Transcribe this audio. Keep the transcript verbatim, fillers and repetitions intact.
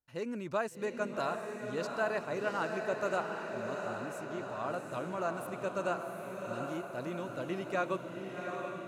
ಹೆಂಗ್ ನಿಭಾಯ್ಸ್ಬೇಕಂತ ಎಷ್ಟರೇ ಹೈರಾಣ ಆಗ್ಲಿಕತ್ತದ ಮತ್ ಮನಸ್ಸಿಗಿ ಭಾಳ ತಳ್ಮಳ್ ಅನಸ್ಲಿಕತ್ತದ, ನಂಗೀ ತಲಿನೋವ್ ತಡಿಲಿಕ್ಕೇ ಆಗೂಲ್ದು.